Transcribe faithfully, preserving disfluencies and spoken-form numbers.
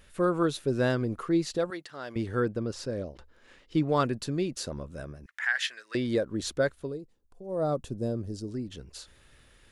Fervors for them increased every time he heard them assailed. He wanted to meet some of them and, passionately yet respectfully, pour out to them his allegiance.